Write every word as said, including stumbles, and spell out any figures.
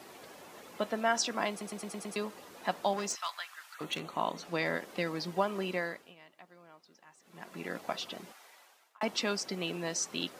But the masterminds have always felt like group coaching calls where there was one leader and everyone else was asking that leader a question. I chose to name this the